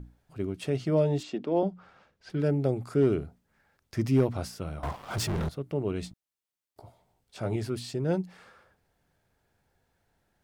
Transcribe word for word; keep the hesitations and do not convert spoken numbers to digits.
그리고 최희원 씨도 슬램덩크 드디어 봤어요 하시면서 또 노래 신고, 장희수 씨는